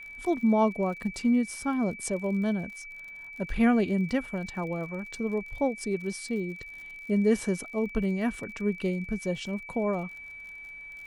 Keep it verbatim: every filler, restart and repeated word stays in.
Muffled Magua continued silent several minutes, apparently indifferent, however, to the repulse he had received in this his opening effort to regain possession of Cora.